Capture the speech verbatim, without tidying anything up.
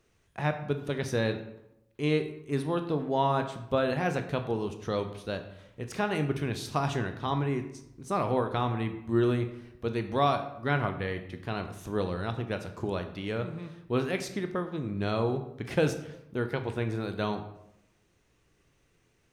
But like I said, it is worth the watch, but it has a couple of those tropes that it's kind of in between a slasher and a comedy. It's it's not a horror comedy, really, but they brought Groundhog Day to kind of a thriller, and I think that's a cool idea. Mm-hmm. Was it executed perfectly? No, because there are a couple things in it that don't